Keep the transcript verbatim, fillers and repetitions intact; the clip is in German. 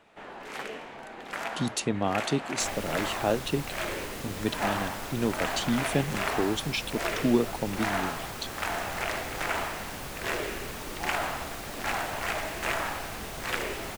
Die Thematik ist reichhaltig und mit einer innovativen und großen Struktur kombiniert.